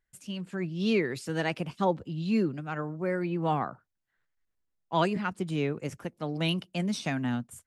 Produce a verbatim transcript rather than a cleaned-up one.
team for years so that I could help you no matter where you are. All you have to do is click the link in the show notes